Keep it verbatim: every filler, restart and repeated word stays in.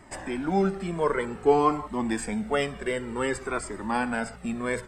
El último rincón donde se encuentren nuestras hermanas y nuestros